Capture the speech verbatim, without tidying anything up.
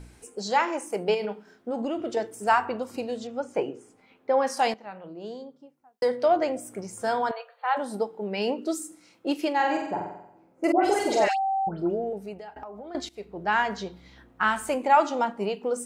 já receberam no grupo de WhatsApp do filho de vocês. Então é só entrar no link, fazer toda a inscrição, anexar os documentos e finalizar. Se você tiver dúvida, alguma dificuldade, a central de matrículas